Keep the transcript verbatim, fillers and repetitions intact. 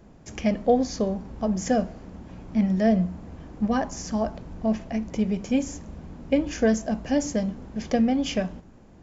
can also observe and learn what sort of activities interest a person with dementia.